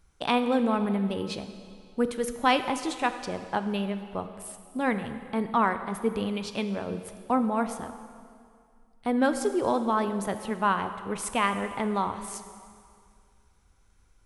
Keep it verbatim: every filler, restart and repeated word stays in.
the Anglo-Norman invasion, which was quite as destructive of native books, learning, and art as the Danish inroads, or more so. And most of the old volumes that survived were scattered and lost.